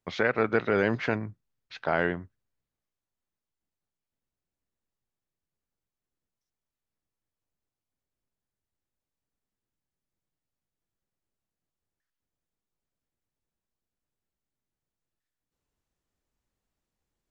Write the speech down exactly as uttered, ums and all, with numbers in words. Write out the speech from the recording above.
No sé, Red Dead Redemption, Skyrim.